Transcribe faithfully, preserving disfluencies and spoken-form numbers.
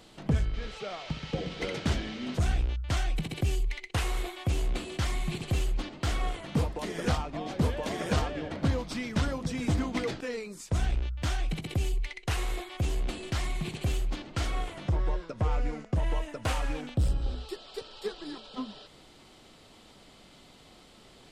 Check this out. Pump up the volume, pump up the volume. Real G, real G, do real things. Pump up the volume, pump up the volume. Give me a